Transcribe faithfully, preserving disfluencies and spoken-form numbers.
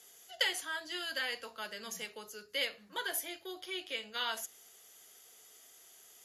にじゅうだいさんじゅうだいとかでの整骨ってまだ成功経験が